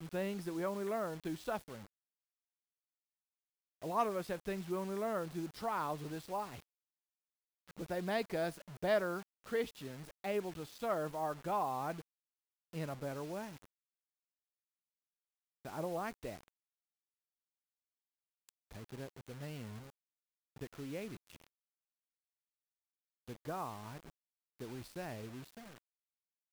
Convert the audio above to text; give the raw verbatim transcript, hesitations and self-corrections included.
some things that we only learn through suffering. A lot of us have things we only learn through the trials of this life. But they make us better Christians, able to serve our God in a better way. I don't like that. Take it up with the man that created you. The God that we say we serve.